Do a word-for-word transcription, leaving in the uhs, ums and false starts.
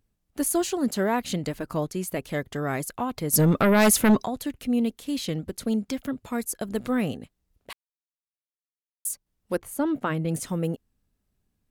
The social interaction difficulties that characterize autism arise from altered communication between different parts of the brain, with some findings homing